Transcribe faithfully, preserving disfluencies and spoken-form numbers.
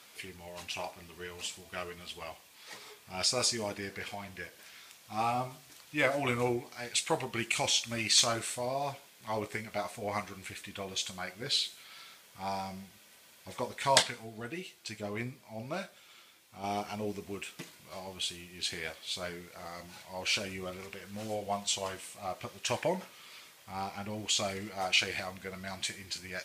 a few more on top, and the reels will go in as well. Uh, so that's the idea behind it. Um, yeah, all in all, it's probably cost me so far, I would think, about four hundred and fifty dollars to make this. Um, I've got the carpet all ready to go in on there, uh, and all the wood obviously is here. So um, I'll show you a little bit more once I've uh, put the top on, uh, and also uh, show you how I'm going to mount it into the